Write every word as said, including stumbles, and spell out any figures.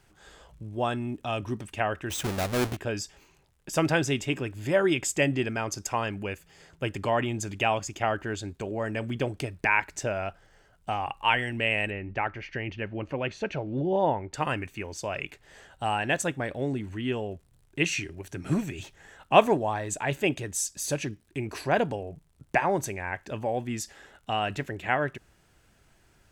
one uh, group of characters to another, because sometimes they take like very extended amounts of time with like the Guardians of the Galaxy characters and Thor, and then we don't get back to uh, Iron Man and Doctor Strange and everyone for like such a long time, it feels like. Uh, and that's like my only real issue with the movie. Otherwise, I think it's such an incredible balancing act of all these uh, different characters.